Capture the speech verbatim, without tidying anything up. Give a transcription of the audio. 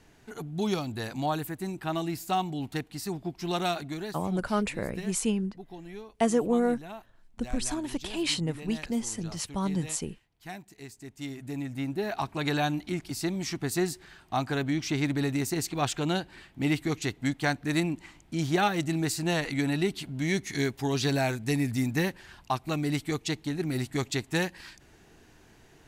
bu yönde. Muhalefetin Kanal İstanbul tepkisi hukukçulara göre on the contrary, he seemed, as it were, the personification of weakness and despondency. Kent estetiği denildiğinde akla gelen ilk isim şüphesiz Ankara Büyükşehir Belediyesi eski başkanı Melih Gökçek. Büyük kentlerin ihya edilmesine yönelik büyük e, projeler denildiğinde akla Melih Gökçek gelir. Melih Gökçek de